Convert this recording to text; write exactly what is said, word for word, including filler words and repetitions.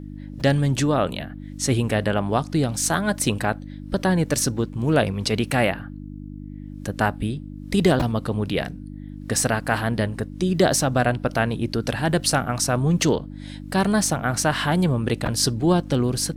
dan menjualnya, sehingga dalam waktu yang sangat singkat, petani tersebut mulai menjadi kaya. Tetapi, tidak lama kemudian, keserakahan dan ketidaksabaran petani itu terhadap sang angsa muncul, karena sang angsa hanya memberikan sebuah telur